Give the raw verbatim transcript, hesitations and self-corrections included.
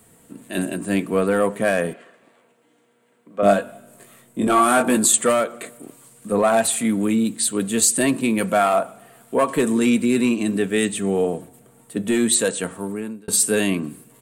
and, and think, well, they're okay. But, you know, I've been struck the last few weeks with just thinking about what could lead any individual to do such a horrendous thing.